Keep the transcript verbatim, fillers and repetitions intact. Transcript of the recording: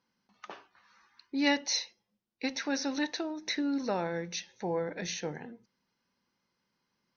Yet it was a little too large for assurance.